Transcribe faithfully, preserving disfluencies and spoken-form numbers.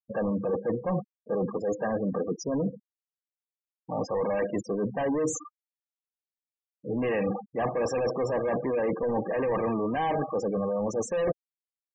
tan imperfecto, pero pues ahí están las imperfecciones. Vamos a borrar aquí estos detalles. Y miren, ya por hacer las cosas rápido ahí como que ahí le borré un lunar, cosa que no debemos hacer.